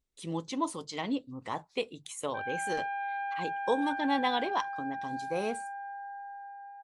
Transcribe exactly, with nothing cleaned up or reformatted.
気持ちもそちらに向かっていきそうです。はい、大まかな流れはこんな感じです。